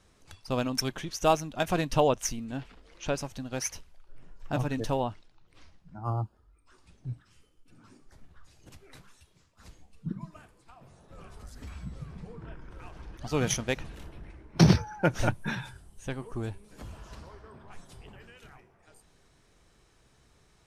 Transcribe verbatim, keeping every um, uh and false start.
So, wenn unsere Creeps da sind, einfach den Tower ziehen, ne? Scheiß auf den Rest. Einfach okay. Den Tower. Ja. Achso, der ist schon weg. Sehr cool.